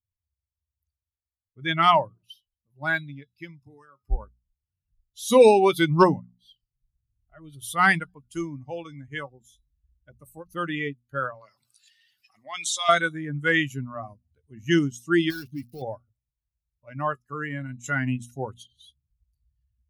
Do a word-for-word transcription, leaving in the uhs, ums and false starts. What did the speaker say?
Within hours of landing at Kimpo Airport, Seoul was in ruins. I was assigned a platoon holding the hills at the thirty-eighth parallel, on one side of the invasion route that was used three years before by North Korean and Chinese forces.